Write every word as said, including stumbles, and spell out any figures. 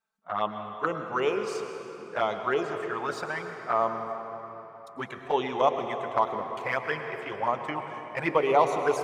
Um, Grim Grizz, uh, Grizz, if you're listening, um, we can pull you up and you can talk about camping if you want to. Anybody else in this